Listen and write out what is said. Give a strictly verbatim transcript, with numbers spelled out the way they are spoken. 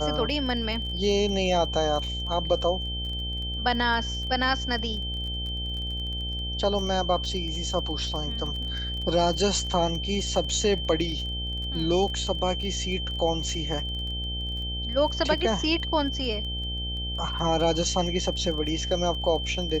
से थोड़ी मन में। ये नहीं आता यार, आप बताओ। बनास, बनास नदी। चलो मैं अब आपसे इजी सा पूछता हूँ एकदम। राजस्थान की सबसे बड़ी लोकसभा की सीट कौन सी है? लोकसभा ठीक की है। सीट कौन सी है? हाँ, राजस्थान की सबसे बड़ी। इसका मैं आपको ऑप्शन